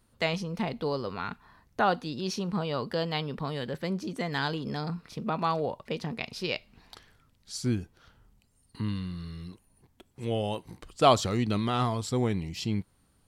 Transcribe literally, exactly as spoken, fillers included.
担心太多了吗？到底异性朋友跟男女朋友的分际在哪里呢？请帮帮我，非常感谢。是，嗯，我不知道小玉的妈身为女性